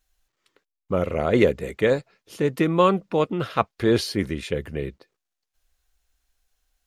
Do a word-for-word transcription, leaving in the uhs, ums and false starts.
Mae rhai adegau lle dim ond bod yn hapus sydd eisiau gwneud.